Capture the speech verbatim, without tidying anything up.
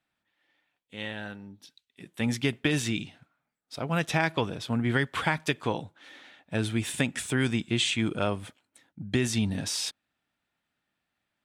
and it, things get busy. So I want to tackle this. I want to be very practical as we think through the issue of busyness.